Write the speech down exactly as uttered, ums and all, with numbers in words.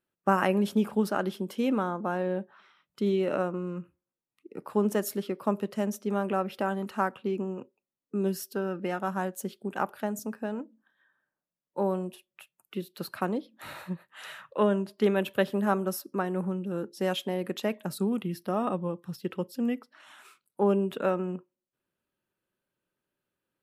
war eigentlich nie großartig ein Thema, weil die ähm, grundsätzliche Kompetenz, die man, glaube ich, da an den Tag legen müsste, wäre halt sich gut abgrenzen können. Und die, das kann ich. Und dementsprechend haben das meine Hunde sehr schnell gecheckt. Ach so, die ist da, aber passiert trotzdem nichts. Und ähm,